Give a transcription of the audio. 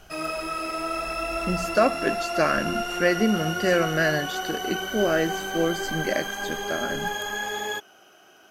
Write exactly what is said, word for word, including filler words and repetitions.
In stoppage time, Fredy Montero managed to equalize, forcing extra time.